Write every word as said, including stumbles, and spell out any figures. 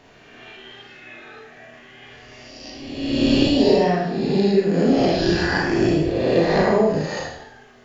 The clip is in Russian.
Here you will be happy with health.